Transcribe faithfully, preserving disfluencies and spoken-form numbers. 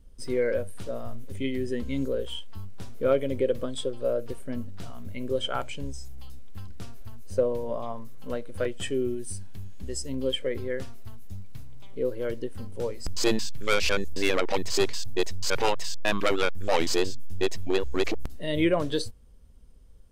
Here, if um, if you're using English, you are going to get a bunch of uh, different um, English options. So um, like if I choose this English right here, you'll hear a different voice. Since version zero point six it supports Ambrola voices, it will record. And you don't just